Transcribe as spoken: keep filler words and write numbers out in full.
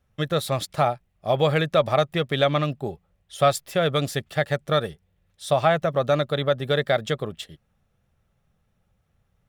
ମିତ ସଂସ୍ଥା ଅବହେଳିତ ଭାରତୀୟ ପିଲାମାନଙ୍କୁ ସ୍ୱାସ୍ଥ୍ୟ ଏବଂ ଶିକ୍ଷା କ୍ଷେତ୍ରରେ ସହାୟତା ପ୍ରଦାନ କରିବା ଦିଗରେ କାର୍ଯ୍ୟ କରୁଛି ।